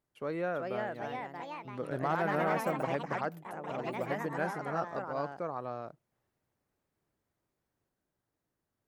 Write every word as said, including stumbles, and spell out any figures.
شوية ب شوية ب يعني ب بمعنى ان بمعنى إن انا أنا مثلا مثلا بحب بحب حد حد أو او بحب بحب الناس إن الناس إن أنا انا أكتر ابقى على اكتر على